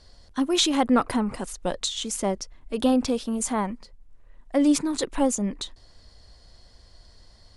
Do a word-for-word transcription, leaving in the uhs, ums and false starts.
"I wish you had not come, Cuthbert," she said, again taking his hand. "At least not at present."